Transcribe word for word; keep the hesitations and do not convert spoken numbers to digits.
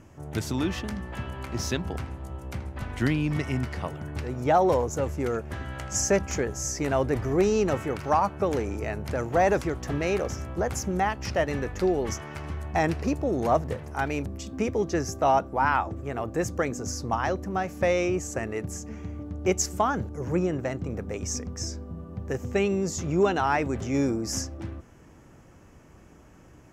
The solution is simple. Dream in color. The yellows of your citrus, you know, the green of your broccoli and the red of your tomatoes. Let's match that in the tools. And people loved it. I mean, people just thought, wow, you know, this brings a smile to my face, and it's, it's fun reinventing the basics. The things you and I would use